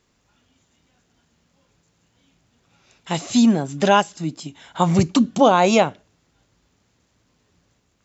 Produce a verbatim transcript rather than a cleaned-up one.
афина здравствуйте а вы тупая